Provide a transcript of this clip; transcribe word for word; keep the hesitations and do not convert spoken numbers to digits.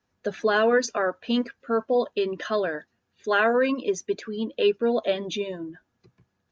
The flowers are pink-purple in color; flowering is between April and June.